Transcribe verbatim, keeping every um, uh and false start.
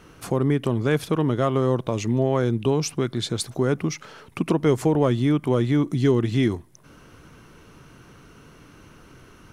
Φορμή τον δεύτερο μεγάλο εορτασμό εντός του εκκλησιαστικού έτους του τροπεοφόρου Αγίου του Αγίου Γεωργίου.